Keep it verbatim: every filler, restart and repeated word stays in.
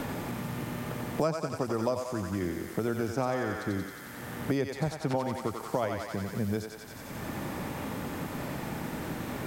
Bless them for their love for you, for their desire to be a testimony for Christ in, in this